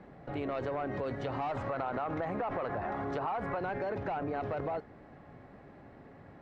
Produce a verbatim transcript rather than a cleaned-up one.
नौजवान को जहाज बनाना महंगा पड़ गया। जहाज बनाकर कामयाब परवाज